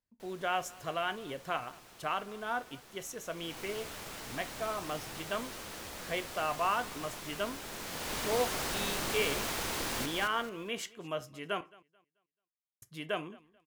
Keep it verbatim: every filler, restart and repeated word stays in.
पूजास्थलानि यथा चार्मिनार् इत्यस्य समीपे मेक्का मस्जिदम्, खैरताबाद् मस्जिदम्, तोक़-ई-के मियान् मिश्क् मस्जिदम्,